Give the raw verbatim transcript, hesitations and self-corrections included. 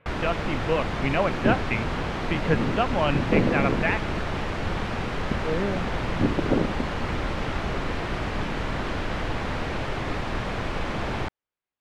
Dusty book. We know it's dusty because someone takes out a vacuum. Oh, yeah.